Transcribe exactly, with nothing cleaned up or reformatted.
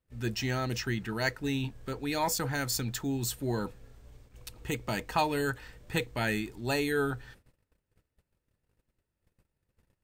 the geometry directly, but we also have some tools for pick by color, pick by layer,